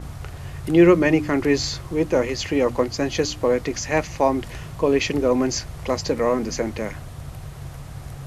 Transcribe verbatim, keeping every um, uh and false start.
In Europe, many countries with a history of consensus politics have formed coalition governments clustered around the center.